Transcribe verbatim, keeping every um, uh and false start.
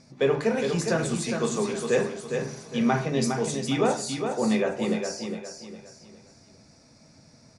¿Pero qué registran sus hijos sobre usted? ¿Imágenes positivas o negativas?